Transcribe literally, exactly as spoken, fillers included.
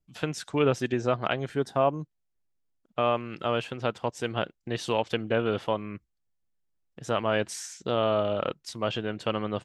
finde es cool, dass sie die Sachen eingeführt haben. Ähm, aber ich finde es halt trotzdem halt nicht so auf dem Level von, ich sag mal jetzt, äh, zum Beispiel dem Tournament of